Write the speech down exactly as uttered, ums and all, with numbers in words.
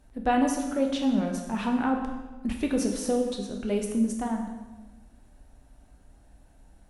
The banners of great generals are hung up, and figures of soldiers are placed in the stand.